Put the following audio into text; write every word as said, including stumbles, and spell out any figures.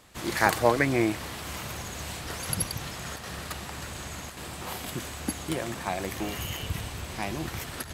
ขาดทอกได้ไงเฮียมันถ่ายอะไรกูถ่ายนู่น